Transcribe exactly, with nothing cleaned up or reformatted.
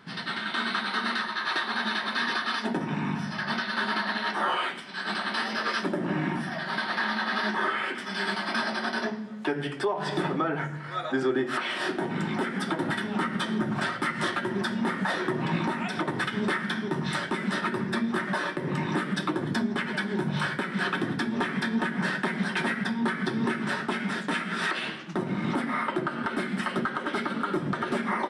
quatre victoires, c'est pas mal. Voilà. Désolé.